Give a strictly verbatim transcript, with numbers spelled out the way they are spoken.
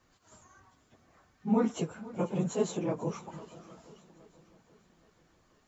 мультик про принцессу лягушку